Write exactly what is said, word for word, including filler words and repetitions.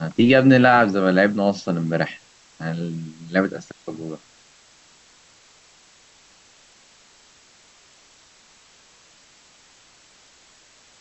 هتيجي يا ابني نلعب زي ما لعبنا اصلا امبارح، يعني لعبة اسئلة وجوه.